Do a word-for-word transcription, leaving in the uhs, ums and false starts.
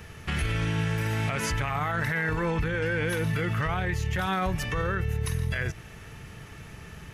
A star heralded the Christ child's birth as